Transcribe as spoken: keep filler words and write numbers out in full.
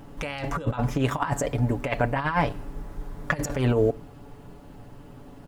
แกเผื่อบางทีเขาอาจจะเอ็นดูแกก็ได้ใครจะไปรู้